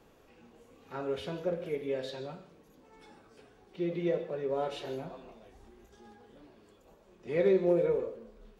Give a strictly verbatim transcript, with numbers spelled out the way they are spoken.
हाम्रो शंकर केडियासँग केडिया परिवारसँग धेरै मेरो